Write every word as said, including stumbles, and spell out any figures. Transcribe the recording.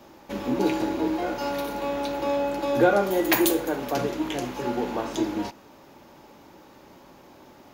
Garam yang digunakan pada ikan terbuk masin